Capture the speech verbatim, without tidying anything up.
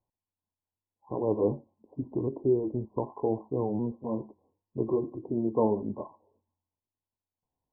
However, she still appears in softcore films like The Great Bikini Bowling Bus.